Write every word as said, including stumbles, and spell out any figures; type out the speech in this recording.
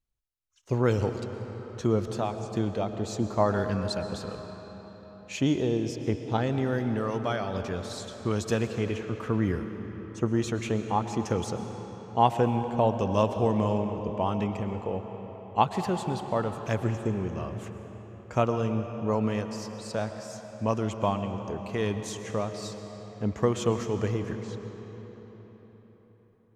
thrilled to have talked to Doctor Sue Carter in this episode. She is a pioneering neurobiologist who has dedicated her career to researching oxytocin, often called the love hormone or the bonding chemical. Oxytocin is part of everything we love. Cuddling, romance, sex, mothers bonding with their kids, trust, and pro-social behaviors.